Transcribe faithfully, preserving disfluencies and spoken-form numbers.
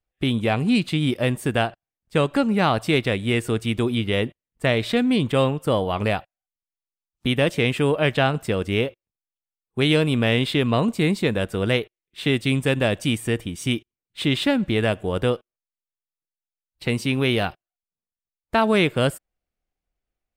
并洋溢之意恩赐的，就更要借着耶稣基督一人，在生命中做王了。彼得前书二章九节，唯有你们是蒙拣选的族类，是君尊的祭司体系，是圣别的国度。诚心喂养，大卫和